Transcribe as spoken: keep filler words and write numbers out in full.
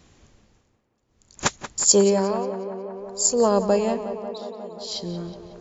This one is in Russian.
сериал слабая женщина